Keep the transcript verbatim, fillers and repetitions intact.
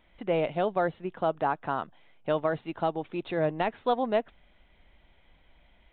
today at Hail Varsity Club dot com. Hail Varsity Club will feature a next-level mix